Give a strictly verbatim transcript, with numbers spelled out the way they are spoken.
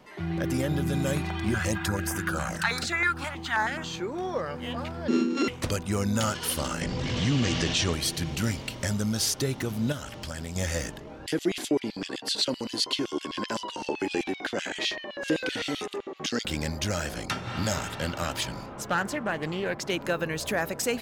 At the end of the night, you head towards the car. Are you sure you're okay to drive? Sure, I'm fine. But you're not fine. You made the choice to drink and the mistake of not planning ahead. Every forty minutes, someone is killed in an alcohol-related crash. Think ahead. Drinking and driving, not an option. Sponsored by the New York State Governor's Traffic Safety